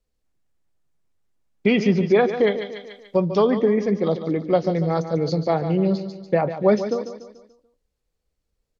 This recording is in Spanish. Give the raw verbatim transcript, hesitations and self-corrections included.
Sí, si supieras que con todo y que dicen que las películas animadas tal vez son para niños, te apuesto